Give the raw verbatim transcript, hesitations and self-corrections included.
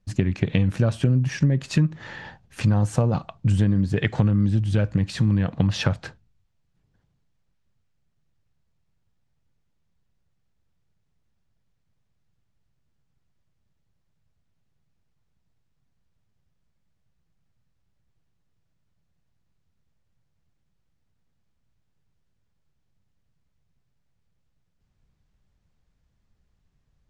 gerekiyor. Enflasyonu düşürmek için, finansal düzenimizi, ekonomimizi düzeltmek için bunu yapmamız şart.